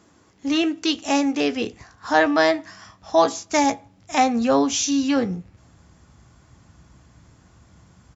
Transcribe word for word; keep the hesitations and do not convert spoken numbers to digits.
Lim Tik En David, Herman Hochstadt and Yeo Shih Yun.